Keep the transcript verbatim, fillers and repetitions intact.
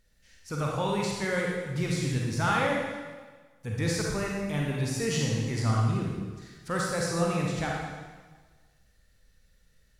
So the Holy Spirit gives you the desire, the discipline, and the decision is on you. First Thessalonians chapter